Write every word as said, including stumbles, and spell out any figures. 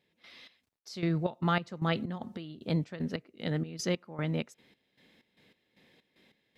to what might or might not be intrinsic in the music or in the ex-